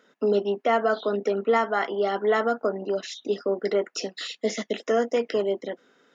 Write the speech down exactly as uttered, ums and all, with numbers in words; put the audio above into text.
meditaba, contemplaba y hablaba con Dios, dijo Gretchen. El sacerdote que le trataba